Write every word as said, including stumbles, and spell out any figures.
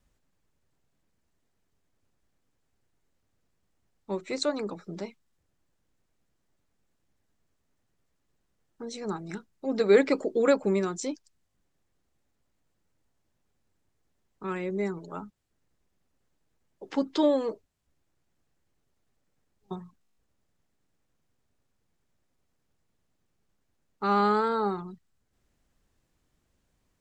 어, 퓨전인가 본데? 한식은 아니야? 어, 근데 왜 이렇게 고- 오래 고민하지? 아, 애매한 거야. 어, 보통, 어, 아,